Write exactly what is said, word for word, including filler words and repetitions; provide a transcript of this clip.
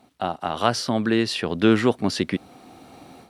à, à rassembler sur deux jours consécutifs